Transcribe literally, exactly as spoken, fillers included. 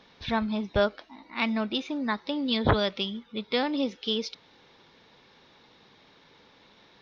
from his book, and noticing nothing newsworthy, returned his gaze